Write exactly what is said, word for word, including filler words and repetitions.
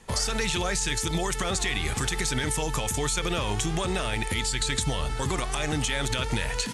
Sunday, July sixth at Morris Brown Stadium. For tickets and info, call four seven zero, two one nine, eight six six one or go to island jams dot net.